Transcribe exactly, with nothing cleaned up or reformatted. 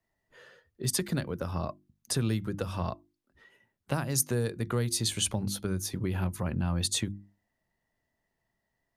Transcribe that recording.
is to connect with the heart, to lead with the heart. That is the, the greatest responsibility we have right now, is to